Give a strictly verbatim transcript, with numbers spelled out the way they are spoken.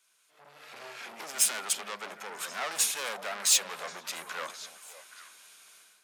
Izvrsno je da smo dobili polufinaliste, danas ćemo dobiti i prvo.